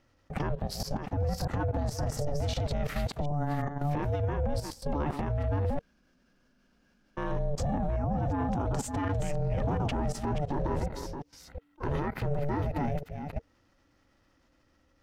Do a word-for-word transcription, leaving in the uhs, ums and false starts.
Campus. I have Mister Campus as an initiative for family members, my family members. And uh, we're all about understanding what drives family dynamics and how can we navigate